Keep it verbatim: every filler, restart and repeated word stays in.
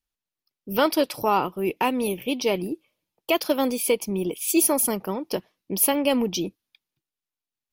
vingt-trois rue Amir Ridjali, quatre-vingt-dix-sept mille six cent cinquante M'Tsangamouji